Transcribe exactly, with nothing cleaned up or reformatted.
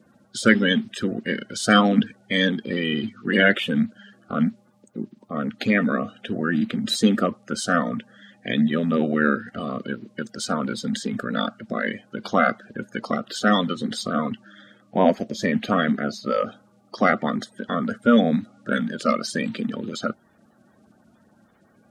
segment to a sound and a reaction on on camera to where you can sync up the sound, and you'll know where uh, if, if the sound is in sync or not by the clap. If the clapped sound doesn't sound off at the same time as the clap on on the film, then it's out of sync, and you'll just have